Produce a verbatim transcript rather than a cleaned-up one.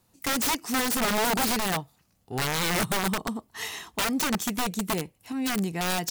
까지 구워서 먹어보시래요. 와, 완전 기대 기대. 현미 언니가